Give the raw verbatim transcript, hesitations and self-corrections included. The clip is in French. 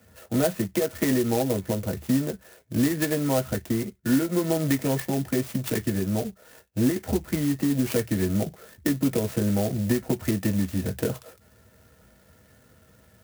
On a ces quatre éléments dans le plan de tracking, les événements à traquer, le moment de déclenchement précis de chaque événement, les propriétés de chaque événement et potentiellement des propriétés de l'utilisateur.